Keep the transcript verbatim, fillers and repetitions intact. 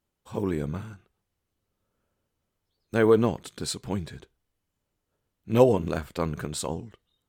holier man. They were not disappointed. No one left unconsoled.